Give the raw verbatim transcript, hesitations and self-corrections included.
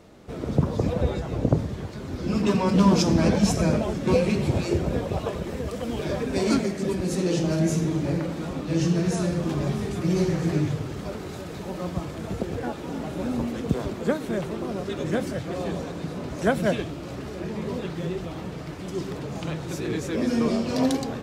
Nous demandons aux journalistes de reculer. Veuillez reculer, monsieur les journalistes, s'il vous plaît. Les journalistes, veuillez reculer. Je fais. Je fais. Je fais.